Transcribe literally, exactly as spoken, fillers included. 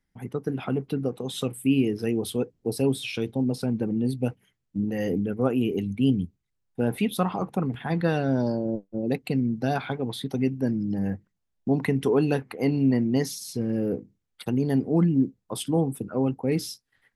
المحيطات اللي حواليه بتبدأ تأثر فيه زي وسو- وساوس الشيطان مثلا، ده بالنسبة ل- للرأي الديني. ففي بصراحة أكتر من حاجة، لكن ده حاجة بسيطة جدا. ممكن تقول لك إن الناس، خلينا نقول أصلهم في الأول كويس،